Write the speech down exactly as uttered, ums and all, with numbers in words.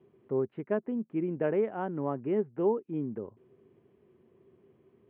ᱛᱚ ᱪᱤᱠᱟᱹᱛᱤᱧ ᱠᱤᱨᱤᱧ ᱫᱟᱲᱮᱭᱟᱜᱼᱟ ᱱᱚᱣᱟ ᱜᱮᱥ ᱫᱚ ᱤᱧ ᱫᱚ?